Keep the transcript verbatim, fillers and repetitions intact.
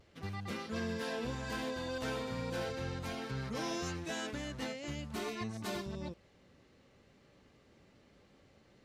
nunca me dejes.